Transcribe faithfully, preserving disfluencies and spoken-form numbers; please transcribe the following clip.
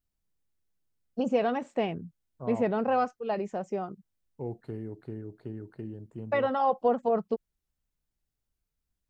Me hicieron stem, me Ah, hicieron revascularización, ok, ok, ok, ok, entiendo. pero no, por fortuna